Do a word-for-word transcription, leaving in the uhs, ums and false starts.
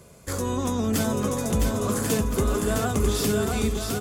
خونم آخه گلم شدی